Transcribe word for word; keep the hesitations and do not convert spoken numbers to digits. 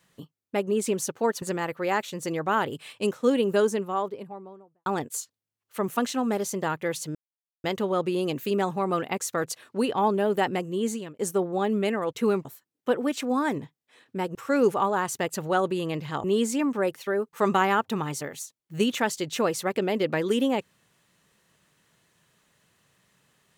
Magnesium supports enzymatic reactions in your body, including those involved in hormonal balance. From functional medicine doctors to mental well-being and female hormone experts, we all know that magnesium is the one mineral to improve. But which one? Mag improve all aspects of well-being and health. Magnesium Breakthrough from Bioptimizers, the trusted choice recommended by leading experts.